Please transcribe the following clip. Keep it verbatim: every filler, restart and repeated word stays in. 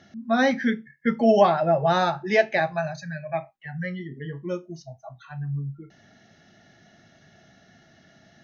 ไม่คือคือกูอ่ะแบบว่าเรียกแก๊ปมาแล้วใช่ไหมแล้วแบบแก๊ปแม่งอยู่ๆก็ยกเลิกกูสองสามคันนะมึงคือ